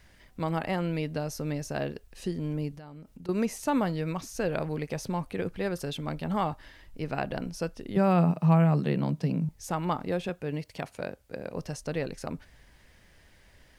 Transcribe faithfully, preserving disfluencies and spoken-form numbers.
man har en middag som är så här finmiddagen, då missar man ju massor av olika smaker och upplevelser som man kan ha i världen. Så att jag har aldrig någonting samma. Jag köper nytt kaffe och testar det liksom.